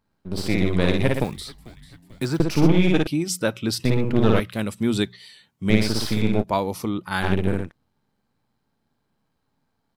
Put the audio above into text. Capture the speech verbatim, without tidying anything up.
the stadium wearing headphones. Is it truly the case that listening to the right kind of music makes us feel more powerful and independent?